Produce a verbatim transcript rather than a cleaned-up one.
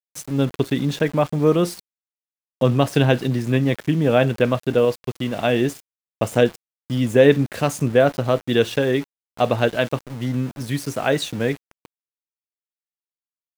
einen Proteinshake machen würdest und machst den halt in diesen Ninja Creamy rein und der macht dir daraus Protein-Eis, was halt dieselben krassen Werte hat wie der Shake, aber halt einfach wie ein süßes Eis schmeckt.